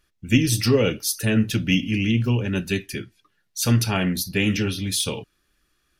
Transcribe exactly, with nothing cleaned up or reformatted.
These drugs tend to be illegal and addictive, sometimes dangerously so.